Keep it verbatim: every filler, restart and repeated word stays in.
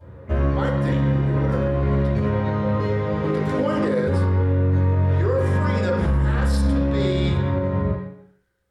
I'm thinking do whatever you want to. But the point is, your freedom has to be